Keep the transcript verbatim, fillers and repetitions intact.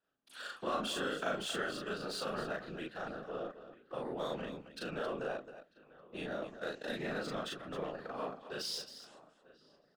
Well, I'm sure I'm sure as a business owner that can be kind of uh, overwhelming to know that, you know, a- again, as an entrepreneur, like, oh, this